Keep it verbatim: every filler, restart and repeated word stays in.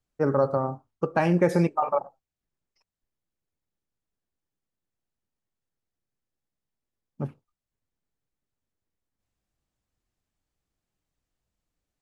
खेल रहा था। तो टाइम कैसे निकाल रहा था?